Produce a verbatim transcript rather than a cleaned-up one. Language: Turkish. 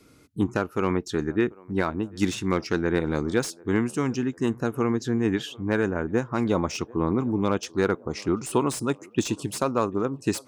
interferometreleri yani girişim ölçerleri ele alacağız. Bölümümüzde öncelikle interferometre nedir, nerelerde, hangi amaçla kullanılır bunları açıklayarak başlıyoruz. Sonrasında kütle çekimsel dalgaların tespit